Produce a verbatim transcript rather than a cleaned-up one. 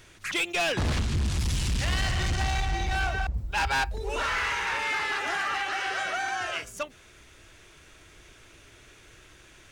Jingle.